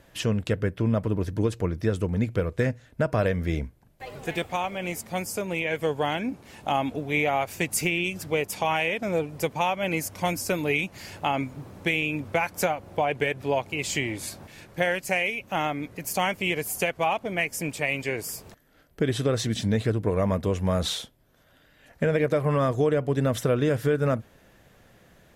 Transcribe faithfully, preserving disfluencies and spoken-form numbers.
και απαιτούν από τον Πρωθυπουργό της Πολιτείας, Ντομινίκ Περοτέ, να παρέμβει. The department is constantly overrun. Um, we are fatigued, we're tired, and the department is constantly um, being backed up by bed block issues. Perotté, um, it's time for you to step up and make some changes. Περισσότερα στη συνέχεια του προγράμματός μας. Ένα δεκατάχρονο αγόρι από την Αυστραλία φέρεται να